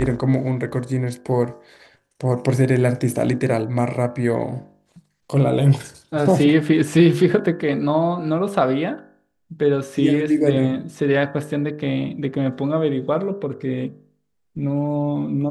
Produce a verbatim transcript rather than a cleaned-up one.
dieron como un récord Guinness por, por, por ser el artista literal más rápido con la lengua. Ah, sí, fí- sí, fíjate que no, no lo sabía, pero sí, Investígalo. este, sería cuestión de que, de que me ponga a averiguarlo porque no, no